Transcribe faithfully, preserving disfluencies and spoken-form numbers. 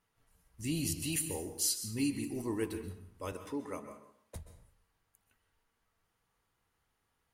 These defaults may be overridden by the programmer.